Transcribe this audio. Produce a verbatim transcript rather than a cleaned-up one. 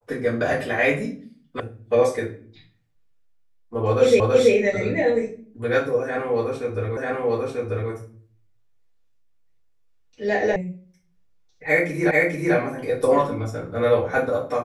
جنب اكل عادي، خلاص كده. ما ايه ده، بقدرش ما ايه ده، بقدرش ايه ده، غريبة قوي. بجد والله انا ما بقدرش للدرجه انا ما بقدرش للدرجه دي. لا لا. حاجات كتير حاجات كتير عامه كده، الطماطم مثلا، انا لو حد قطع